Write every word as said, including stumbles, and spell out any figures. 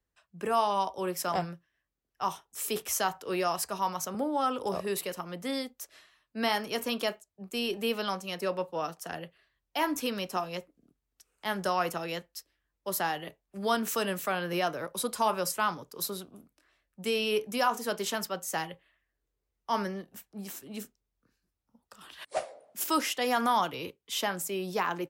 bra och liksom mm. ja, fixat och jag ska ha massa mål och ja. hur ska jag ta mig dit. Men jag tänker att det, det är väl någonting att jobba på, att så här, en timme i taget, en dag i taget och så här, one foot in front of the other, och så tar vi oss framåt. Och så det, det är alltid så att det känns som att så här, ja men you, you, oh God. Första januari känns det ju jävligt